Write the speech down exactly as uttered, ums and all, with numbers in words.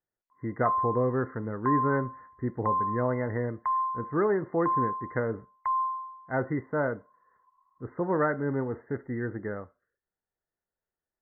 He got pulled over for no reason. People have been yelling at him. It's really unfortunate because, as he said, the civil rights movement was fifty years ago.